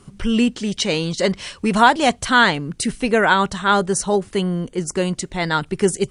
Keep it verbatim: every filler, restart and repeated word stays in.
completely changed, and we've hardly had time to figure out how this whole thing is going to pan out, because it